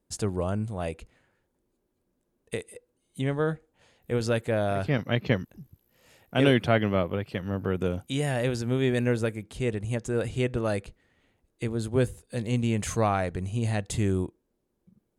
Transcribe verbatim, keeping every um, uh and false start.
to run. Like, it, you remember? It was like a. I can't. I can't. I know it, you're talking about, but I can't remember the. Yeah, it was a movie, and there was like a kid, and he had to. He had to like. It was with an Indian tribe, and he had to